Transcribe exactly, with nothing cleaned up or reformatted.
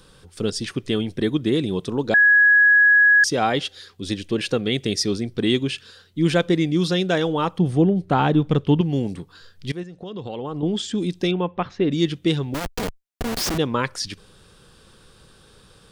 O Francisco tem o emprego dele em outro lugar. Os editores também têm seus empregos e o Japeri News ainda é um ato voluntário para todo mundo. De vez em quando rola um anúncio e tem uma parceria de permuta com o Cinemax de